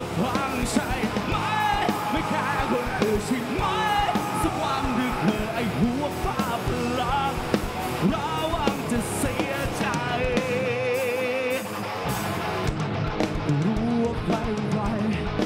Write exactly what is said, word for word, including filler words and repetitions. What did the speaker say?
วางใช่ไหมไม่แค่คนอื่นใช่ไหมสักวันหรือเธอไอ้หัวฟ้าพลังระวังจะเสียใจรู้ว่าใคร